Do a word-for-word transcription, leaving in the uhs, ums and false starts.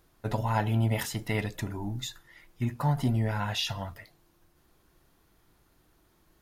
de droit à l'université de Toulouse, il continua à chanter.